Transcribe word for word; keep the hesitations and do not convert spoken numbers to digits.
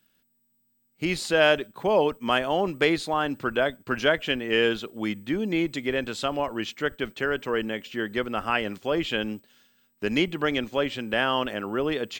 He said, quote, my own baseline project- projection is we do need to get into somewhat restrictive territory next year given the high inflation. The need to bring inflation down and really achieve